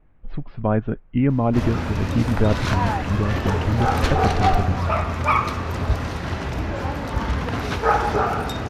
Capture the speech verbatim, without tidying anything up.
vorzugsweise ehemalige oder gegenwärtige Mitglieder der Bundespressekonferenz.